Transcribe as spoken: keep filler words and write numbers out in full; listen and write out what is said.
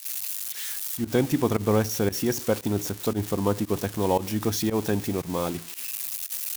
Gli utenti potrebbero essere sia esperti nel settore informatico-tecnologico sia utenti normali.